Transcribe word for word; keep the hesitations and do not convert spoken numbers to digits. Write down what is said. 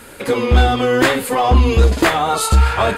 Like a memory from the past. I